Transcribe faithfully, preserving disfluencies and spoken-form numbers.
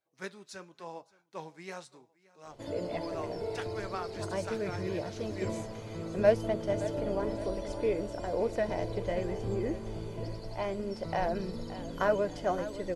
vedúcemu toho, toho výjazdu. Ďakujem vám, že ste zachránili našu firmu. The most fantastic and wonderful experience I also had today with you, and um, I will tell it to the